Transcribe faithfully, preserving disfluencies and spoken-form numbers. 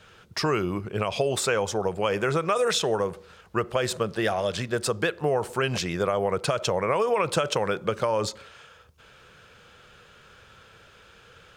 true in a wholesale sort of way. There's another sort of replacement theology that's a bit more fringy that I want to touch on. And I only want to touch on it because